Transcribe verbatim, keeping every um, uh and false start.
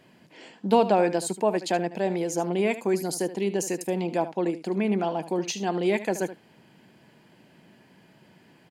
Dodao je da su povećane premije za mlijeko, iznose trideset pfeniga po litru. Minimalna količina mlijeka za